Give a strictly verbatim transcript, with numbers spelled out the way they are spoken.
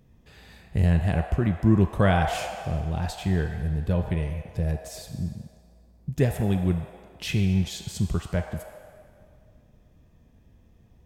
and had a pretty brutal crash uh, last year in the Dauphiné that definitely would change some perspective